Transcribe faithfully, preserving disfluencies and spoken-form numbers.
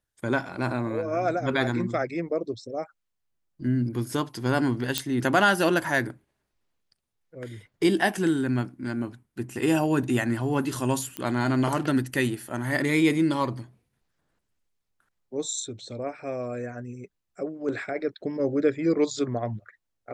فلا لا هو أنا اه لا هو ببعد عجين في عن. عجين برضو بصراحة. امم بالظبط، فده ما بيبقاش لي. طب انا عايز اقول لك حاجه، قول لي. ايه الاكل اللي لما لما بتلاقيها هو دي، يعني هو دي خلاص، انا انا النهارده متكيف، انا هي هي دي النهارده. بص بصراحة يعني، أول حاجة تكون موجودة فيه الرز المعمر.